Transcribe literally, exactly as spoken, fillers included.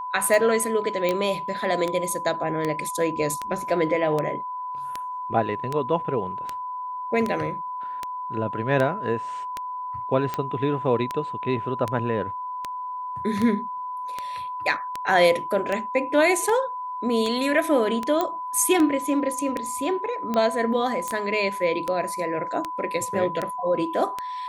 hacerlo es algo que también me despeja la mente en esta etapa, ¿no? En la que estoy, que es básicamente laboral. Vale, tengo dos preguntas. Cuéntame. La primera es, ¿cuáles son tus libros favoritos o qué disfrutas más leer? Ya, a ver, con respecto a eso, mi libro favorito siempre, siempre, siempre, siempre va a ser Bodas de Sangre de Federico García Lorca, porque es mi Ok, autor favorito.